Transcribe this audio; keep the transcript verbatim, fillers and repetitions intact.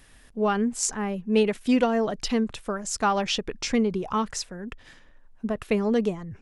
Once I made a futile attempt for a scholarship at Trinity, Oxford, but failed again.